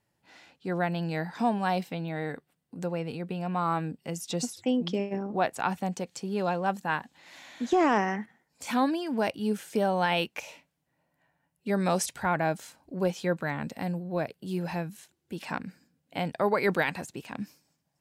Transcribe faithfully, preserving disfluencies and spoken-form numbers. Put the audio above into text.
you're running your home life and your the way that you're being a mom is just Thank you. What's authentic to you. I love that. Yeah. Tell me what you feel like you're most proud of with your brand and what you have become and or what your brand has become.